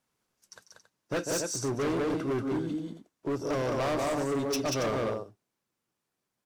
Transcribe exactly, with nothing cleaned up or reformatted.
That's the way it will be with our love for each other.